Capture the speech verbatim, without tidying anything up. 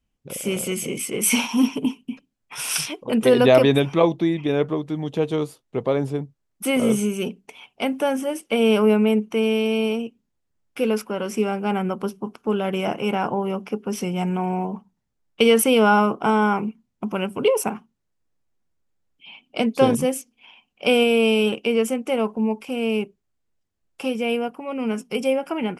Sí, sí, sí, sí, sí. Ok, Entonces lo ya que... viene el plot twist, viene el plot twist, muchachos, prepárense. Sí, A sí, ver. sí, sí. Entonces, eh, obviamente que los cuadros iban ganando pues popularidad, era obvio que pues ella no, ella se iba a, a poner furiosa. Sí. Entonces, eh, ella se enteró como que, que ella iba como en unas, ella iba caminando.